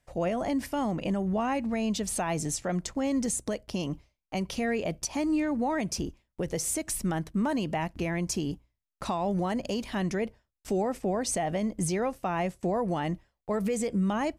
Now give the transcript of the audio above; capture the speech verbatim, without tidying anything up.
coil and foam in a wide range of sizes from twin to split king, and carry a ten-year warranty with a six-month money-back guarantee. Call one eight hundred, four four seven, zero five four one or visit my